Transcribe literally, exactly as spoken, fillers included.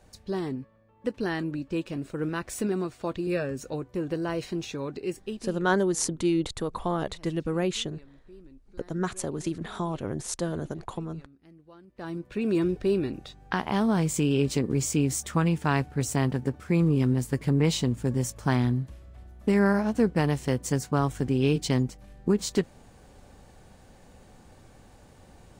Plan. The plan be taken for a maximum of forty years or till the life insured is eighty. So the manner was subdued to a quiet deliberation, but the matter was even harder and sterner than common. And one-time premium payment. A L I C agent receives twenty-five percent of the premium as the commission for this plan. There are other benefits as well for the agent, which depend